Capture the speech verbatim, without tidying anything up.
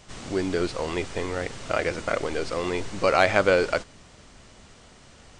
Windows only thing, right? Well, I guess it's not Windows only, but I have a, a